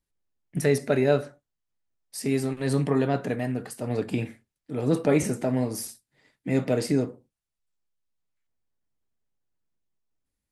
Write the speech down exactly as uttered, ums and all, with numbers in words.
esa disparidad. Sí, es un, es un problema tremendo que estamos aquí. Los dos países estamos medio parecido.